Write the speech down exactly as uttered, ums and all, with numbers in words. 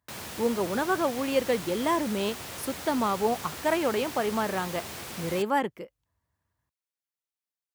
உங்க உணவக ஊழியர்கள் எல்லாருமே சுத்தமாவும் அக்கறையோடையும் பரிமாறுறாங்க. நிறைவா இருக்கு.